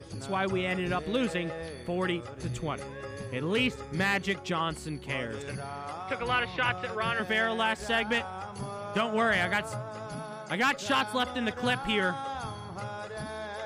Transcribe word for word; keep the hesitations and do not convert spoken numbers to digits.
That's why we ended up losing forty to twenty. At least Magic Johnson cares. Took a lot of shots at Ron Rivera last segment. Don't worry, I got I got shots left in the clip here.